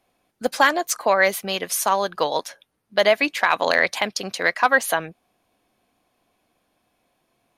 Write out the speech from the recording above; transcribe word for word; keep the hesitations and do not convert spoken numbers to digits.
The planet's core is made of solid gold, but every traveler attempting to recover some